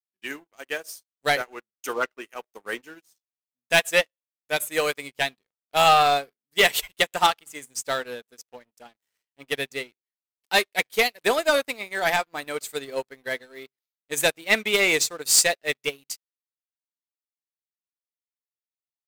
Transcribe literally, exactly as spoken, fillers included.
do, I guess. Right. That would directly help the Rangers. That's it. That's the only thing you can do. Uh, yeah, get the hockey season started at this point in time and get a date. I, I can't. The only other thing in here I have in my notes for the Open, Gregory, is that the N B A has sort of set a date